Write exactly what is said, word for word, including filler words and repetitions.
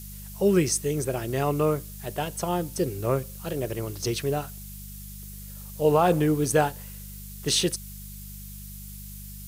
All these things that I now know, at that time, didn't know. I didn't have anyone to teach me that. All I knew was that the shit's